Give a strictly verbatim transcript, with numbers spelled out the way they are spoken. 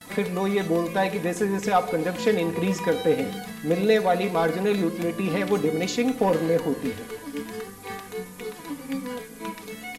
फिर लो ये बोलता है कि जैसे जैसे आप कंजप्शन इंक्रीज करते हैं मिलने वाली मार्जिनल यूटिलिटी है वो डिमिनिशिंग फॉर्म में होती है।